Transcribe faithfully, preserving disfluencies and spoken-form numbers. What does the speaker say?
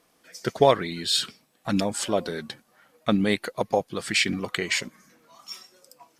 The quarries are now flooded and make a popular fishing location.